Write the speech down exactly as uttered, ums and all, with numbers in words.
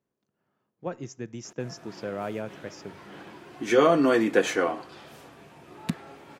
What is the distance to Seraya Crescent? Jo no he dit això.